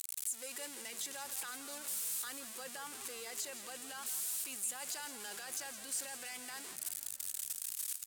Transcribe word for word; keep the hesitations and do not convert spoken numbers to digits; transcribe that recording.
vegan Natura तांदूळ आनी बदाम पेयाचे बदला पिझ्झाच्या नगाच्या दुसऱ्या ब्रँडान